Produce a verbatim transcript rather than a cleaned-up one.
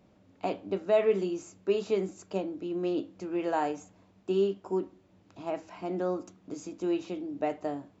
at the very least patients can be made to realise they could have handled the situation better